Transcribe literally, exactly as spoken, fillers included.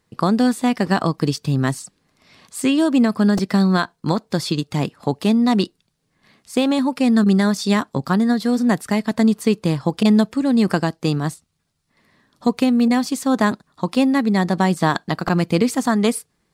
近藤沙耶香がお送りしています。水曜日のこの時間はもっと知りたい保険ナビ。生命保険の見直しやお金の上手な使い方について保険のプロに伺っています。保険見直し相談、保険ナビのアドバイザー、中亀照久さんです。